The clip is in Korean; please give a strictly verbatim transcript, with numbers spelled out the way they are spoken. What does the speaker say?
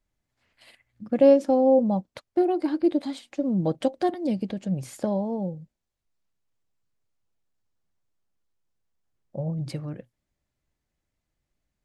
그래서 막 특별하게 하기도 사실 좀 멋쩍다는 얘기도 좀 있어. 어, 이제 우리